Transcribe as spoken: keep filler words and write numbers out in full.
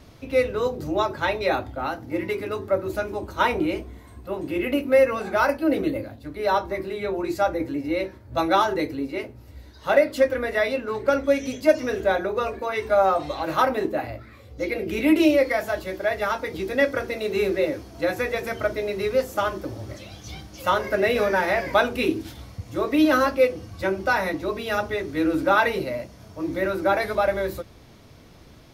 के लोग धुआं खाएंगे, आपका गिरिडीह के लोग प्रदूषण को खाएंगे, तो गिरिडीह में रोजगार क्यों नहीं मिलेगा? क्योंकि आप देख लीजिए, उड़ीसा देख लीजिए, बंगाल देख लीजिए, हर एक क्षेत्र में जाइए, लोकल को एक इज्जत मिलता है, लोकल को एक आधार मिलता है। लेकिन गिरिडीह एक ऐसा क्षेत्र है जहाँ पे जितने प्रतिनिधि हुए, जैसे जैसे प्रतिनिधि हुए, शांत हो गए। शांत नहीं होना है, बल्कि जो भी यहाँ के जनता है, जो भी यहाँ पे बेरोजगारी है, उन बेरोजगारों के बारे में